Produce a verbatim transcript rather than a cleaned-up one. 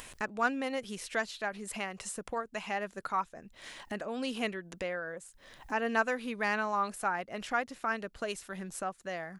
At one minute he stretched out his hand to support the head of the coffin, and only hindered the bearers. At another he ran alongside and tried to find a place for himself there.